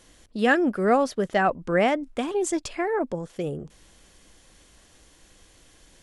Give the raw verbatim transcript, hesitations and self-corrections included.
Young girls without bread, that is a terrible thing.